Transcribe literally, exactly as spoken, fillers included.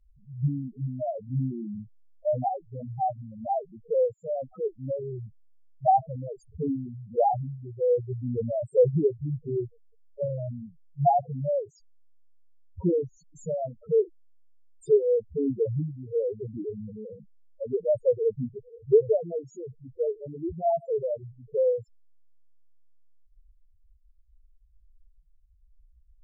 be in that meeting and like them having a night because Sam Cook made Malcolm X prove that he deserved to be in that. So here people and Malcolm X pushed Sam Cook to prove that he deserved to be in the room. I get that for other people. This doesn't make sense because, and the reason I say that is because